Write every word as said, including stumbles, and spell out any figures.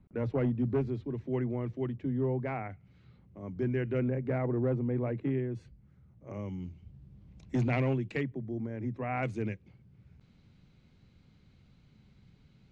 That's why you do business with a forty-one, forty-two-year-old guy. Uh, been there, done that guy with a resume like his. Um, he's not only capable, man, he thrives in it.